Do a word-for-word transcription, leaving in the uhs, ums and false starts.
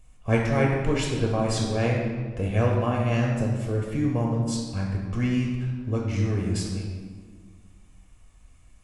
I tried to push the device away. They held my hand, and for a few moments I could breathe luxuriously.